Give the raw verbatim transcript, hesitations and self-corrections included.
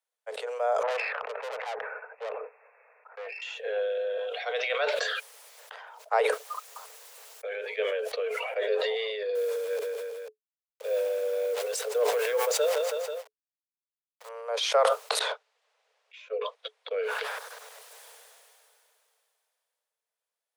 كلمة. ماشي خلاص حاجة يلا. ماشي أه الحاجة دي جماد؟ أيوه الحاجة دي جماد. طيب الحاجة دي أه أه بنستخدمها كل يوم مثلا؟ مش شرط. شرط. طيب